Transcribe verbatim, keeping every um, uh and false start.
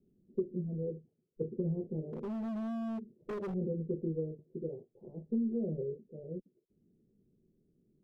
fifteen hundred, but you can have kind of seven hundred fifty words to get past and away, okay?